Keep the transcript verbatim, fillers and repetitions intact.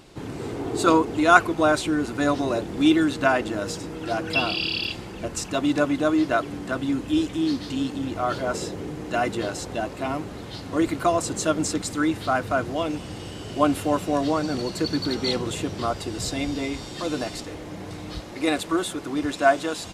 So the Aqua Blaster is available at weeders digest dot com. That's w w w dot weeders digest dot com. Or you can call us at seven six three, five five one, one four four one and we'll typically be able to ship them out to you the same day or the next day. Again, it's Bruce with the Weeders Digest.